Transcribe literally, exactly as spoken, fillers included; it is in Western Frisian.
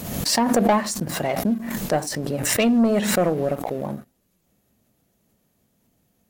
Sa te barsten fretten dat se gjin fin mear feroare koe.